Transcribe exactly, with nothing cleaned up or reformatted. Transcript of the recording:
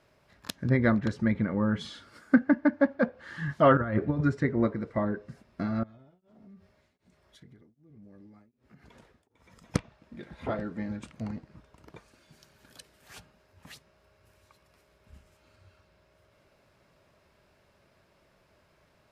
I think I'm just making it worse. All right, we'll just take a look at the part. Uh, to get a little more light, get a higher vantage point.